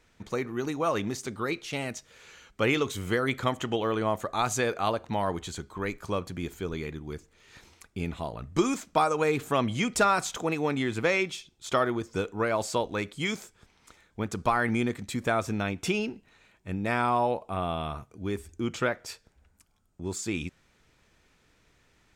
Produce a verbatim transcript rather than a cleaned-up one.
played really well. He missed a great chance, but he looks very comfortable early on for A Z Alkmaar, which is a great club to be affiliated with in Holland. Booth, by the way, from Utah, is twenty-one years of age, started with the Real Salt Lake Youth, went to Bayern Munich in two thousand nineteen, and now uh, with Utrecht, we'll see.